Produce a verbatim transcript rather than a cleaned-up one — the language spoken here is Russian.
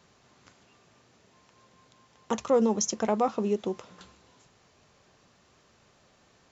открой новости карабаха в ютуб